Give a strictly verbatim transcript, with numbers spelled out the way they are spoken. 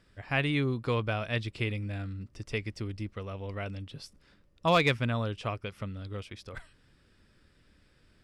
How do you go about educating them to take it to a deeper level rather than just, oh, I get vanilla or chocolate from the grocery store?